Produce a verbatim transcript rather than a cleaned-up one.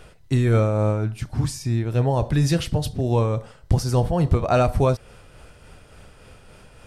Et euh, du coup, c'est vraiment un plaisir, je pense, pour, euh, pour ces enfants. Ils peuvent à la fois